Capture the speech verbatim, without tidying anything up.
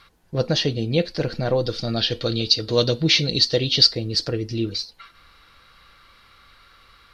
В отношении некоторых народов на нашей планете была допущена историческая несправедливость.